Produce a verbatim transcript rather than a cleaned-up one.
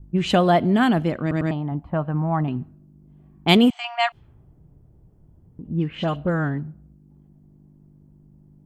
You shall let none of it remain until the morning. Anything that you shall burn.